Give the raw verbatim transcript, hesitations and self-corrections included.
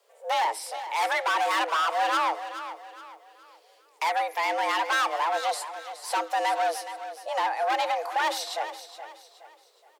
this. Everybody had a Bible at home. Every family had a Bible. That was just something that was, you know, it wasn't even questioned.